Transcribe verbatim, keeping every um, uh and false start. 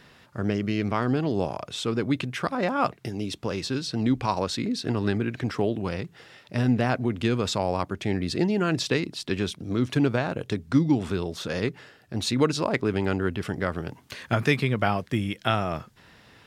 or maybe environmental laws, so that we could try out in these places new policies in a limited, controlled way. And that would give us all opportunities in the United States to just move to Nevada, to Googleville, say, and see what it's like living under a different government. I'm thinking about the uh,